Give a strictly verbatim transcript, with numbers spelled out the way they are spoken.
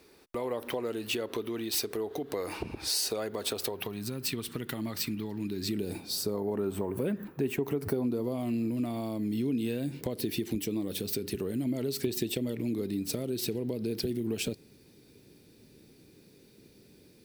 La ora actuală, Regia Pădurii se preocupă să aibă această autorizație. Eu sper că la maxim două luni de zile să o rezolve. Deci eu cred că undeva în luna iunie poate fi funcțională această tirolenă, mai ales că este cea mai lungă din țară. Este vorba de trei virgulă șase